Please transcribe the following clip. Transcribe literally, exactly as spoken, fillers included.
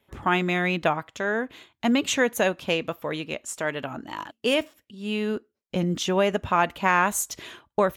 primary doctor and make sure it's okay before you get started on that. If you enjoy the podcast, or if